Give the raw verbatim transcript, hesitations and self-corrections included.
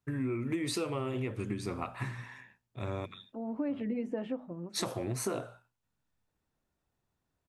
绿绿色吗？应该不是绿色吧？呃，不会是绿色，是红色。是红色。